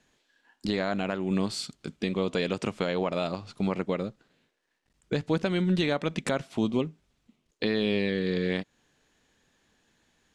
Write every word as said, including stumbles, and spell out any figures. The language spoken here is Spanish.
Llegué a ganar algunos, tengo todavía los trofeos ahí guardados, como recuerdo. Después también llegué a practicar fútbol. eh,